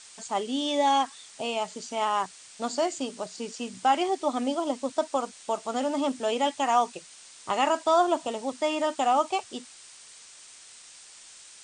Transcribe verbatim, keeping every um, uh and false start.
salida, eh, así sea, no sé si, pues, si, si varios de tus amigos les gusta, por, por poner un ejemplo, ir al karaoke. Agarra a todos los que les guste ir al karaoke y